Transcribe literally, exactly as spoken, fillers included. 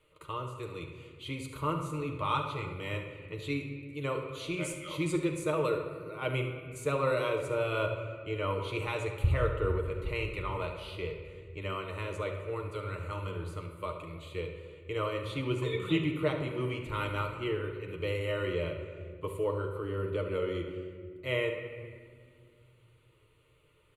Constantly. She's constantly botching, man. And she, you know, she's she's a good seller. I mean, seller as a, you know, she has a character with a tank and all that shit. You know, and it has like horns on her helmet or some fucking shit. You know, and she was in Creepy Crappy Movie Time out here in the Bay Area before her career in W W E. And